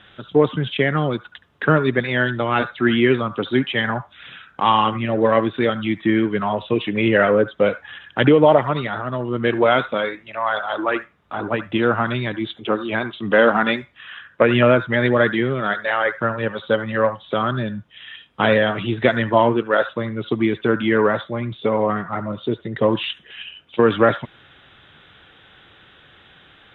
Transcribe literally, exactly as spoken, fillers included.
a sportsman's channel. It's currently been airing the last three years on Pursuit Channel. Um, you know, we're obviously on YouTube and all social media outlets, but I do a lot of hunting. I hunt over the Midwest. I, you know, I, I like, I like deer hunting. I do some turkey hunting, some bear hunting, but you know, that's mainly what I do. And I, now I currently have a seven year old son, and I, uh, he's gotten involved in wrestling. This will be his third year wrestling. So I, I'm an assistant coach for his wrestling